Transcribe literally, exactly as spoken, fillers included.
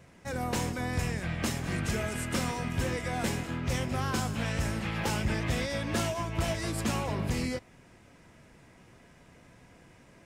Hello man, you just don't figure in my plan, and there ain't no place called V A.